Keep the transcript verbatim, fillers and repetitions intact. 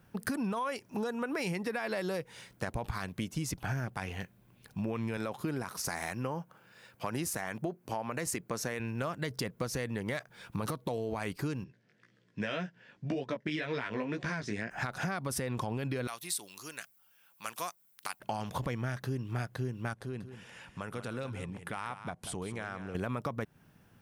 ขึ้นน้อยเงินมันไม่เห็นจะได้อะไรเลยแต่พอผ่านปีที่สิบห้าไปฮะมวลเงินเราขึ้นหลักแสนเนาะพอนี้แสนปุ๊บพอมันได้ สิบเปอร์เซ็นต์ เนาะได้ เจ็ดเปอร์เซ็นต์ อย่างเงี้ยมันก็โตไวขึ้นเนอะบวกกับปีหลังๆลองนึกภาพสิฮะหัก ห้าเปอร์เซ็นต์ ของเงินเดือนเราที่สูงขึ้นอ่ะมันก็ตัดออมเข้าไปมากขึ้นมากขึ้นมากขึ้นมันก็จะเริ่มเห็นกราฟแบบสวยงามเลยแล้วมันก็ไป